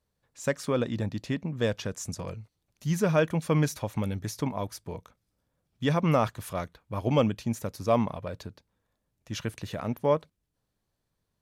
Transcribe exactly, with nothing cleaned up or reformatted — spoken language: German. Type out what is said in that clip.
sexueller Identitäten wertschätzen sollen. Diese Haltung vermisst Hoffmann im Bistum Augsburg. Wir haben nachgefragt, warum man mit Teenstar zusammenarbeitet. Die schriftliche Antwort: